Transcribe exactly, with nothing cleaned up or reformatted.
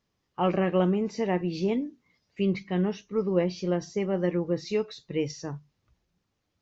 El Reglament serà vigent fins que no es produeixi la seva derogació expressa.